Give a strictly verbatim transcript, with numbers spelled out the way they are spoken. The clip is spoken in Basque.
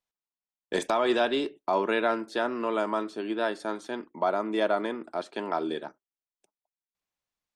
Eztabaidari aurrerantzean nola eman segida izan zen Barandiaranen azken galdera.